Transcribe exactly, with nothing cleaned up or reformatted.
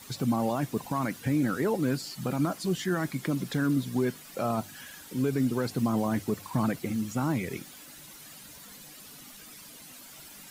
of my life with chronic pain or illness, but I'm not so sure I could come to terms with uh, living the rest of my life with chronic anxiety.